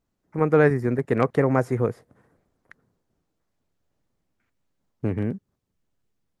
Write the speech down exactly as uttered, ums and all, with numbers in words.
tomando la decisión de que no quiero más hijos. Ujú.